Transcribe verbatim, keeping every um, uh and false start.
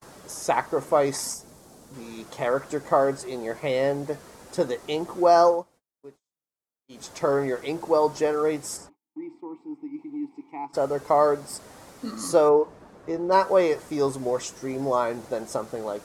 sacrifice the character cards in your hand to the Inkwell, which each turn your Inkwell generates resources that you can use to cast other cards. Mm-hmm. So in that way it feels more streamlined than something like